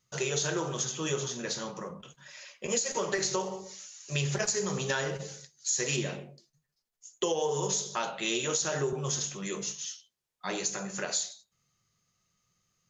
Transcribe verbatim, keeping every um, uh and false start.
aquellos alumnos estudiosos ingresaron pronto. En ese contexto, mi frase nominal sería todos aquellos alumnos estudiosos. Ahí está mi frase.